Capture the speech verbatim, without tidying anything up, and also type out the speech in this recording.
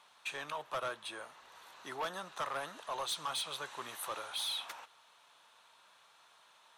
creixent al paratge i guanyen terreny a les masses de coníferes.